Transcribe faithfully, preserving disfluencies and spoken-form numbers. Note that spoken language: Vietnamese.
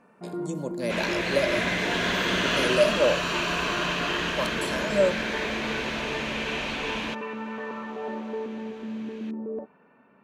như một ngày đại lễ, ngày lễ hội hoặc khá hơn.